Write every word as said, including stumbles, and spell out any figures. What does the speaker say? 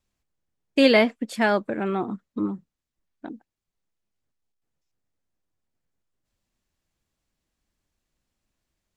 Sí, la he escuchado, pero no, no. No.